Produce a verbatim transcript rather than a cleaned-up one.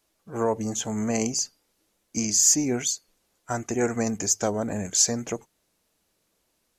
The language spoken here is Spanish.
Robinson Mays y Sears anteriormente estaban en el centro.